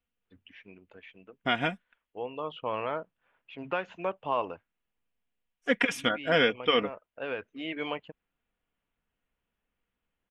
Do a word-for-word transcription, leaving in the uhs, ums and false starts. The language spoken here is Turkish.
düşündüm, taşındım. Hı hı. Ondan sonra şimdi Dyson'lar pahalı. E İyi kısmen. bir Evet, doğru. makine, evet, iyi bir makine